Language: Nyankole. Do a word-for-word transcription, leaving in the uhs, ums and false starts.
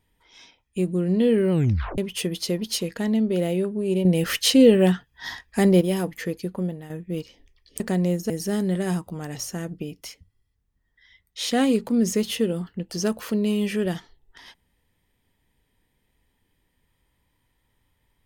Iguru nirirungi ebicu bikye bikye kandi embeera y'obwire neefukirira kandi eri aha bicweka ikumi na bibiri teekaneeza ezaanire aha kumara sabiiti. Shaaha ikumi z'ekiro nituza kufuna enjura.